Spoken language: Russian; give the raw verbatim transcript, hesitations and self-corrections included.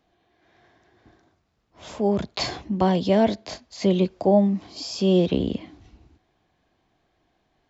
форт боярд целиком серии